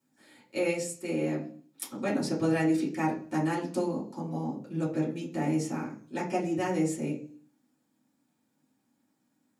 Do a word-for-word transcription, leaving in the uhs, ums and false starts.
Este, bueno, se podrá edificar tan alto como lo permita esa, la calidad de ese